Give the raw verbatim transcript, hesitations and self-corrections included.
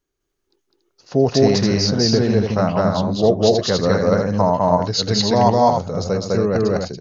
Fourteen silly living clowns waltzed together in the park, eliciting laughter as they pirouetted.